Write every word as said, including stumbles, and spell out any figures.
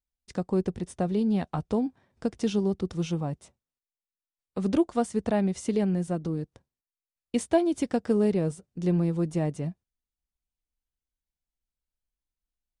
какое-то представление о том, как тяжело тут выживать. Вдруг вас ветрами вселенной задует, и станете как Элэриос для моего дяди.